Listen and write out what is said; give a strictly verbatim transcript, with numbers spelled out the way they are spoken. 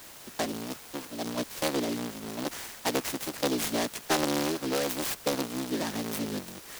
épanouir la moitié de la lumière avec ce titre élégiaque Parmi l'oasis perdu de la Reine des Mélodies.